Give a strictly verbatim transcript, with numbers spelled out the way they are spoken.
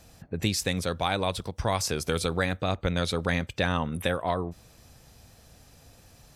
that these things are biological processes. There's a ramp up and there's a ramp down. There are